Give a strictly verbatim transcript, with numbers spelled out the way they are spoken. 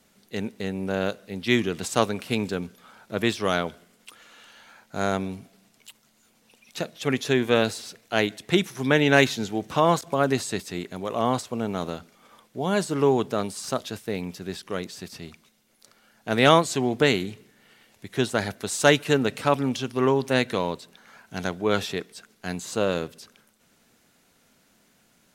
in in, uh, in Judah, the southern kingdom of Israel. Um, chapter twenty-two, verse eight. People from many nations will pass by this city and will ask one another, why has the Lord done such a thing to this great city? And the answer will be, because they have forsaken the covenant of the Lord their God and have worshipped and served